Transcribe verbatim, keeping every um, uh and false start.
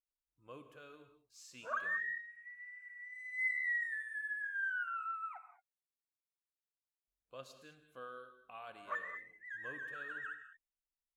Moto Seiko. Bustin' Fur Audio. Moto